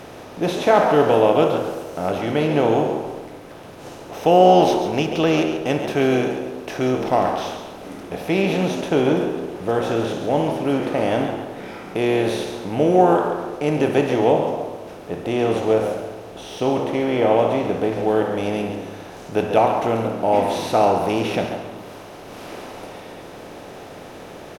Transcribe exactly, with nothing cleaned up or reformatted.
This chapter, beloved, as you may know, falls neatly into two parts. Ephesians two, verses one through ten, is more individual. It deals with soteriology, the big word meaning the doctrine of salvation.